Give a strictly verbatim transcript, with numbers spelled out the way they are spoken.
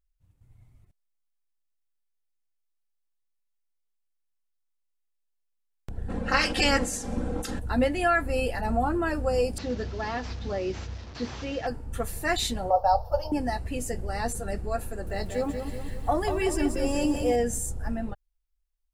Hi kids, I'm in the R V and I'm on my way to the glass place to see a professional about putting in that piece of glass that I bought for the bedroom. Only reason being is I'm in my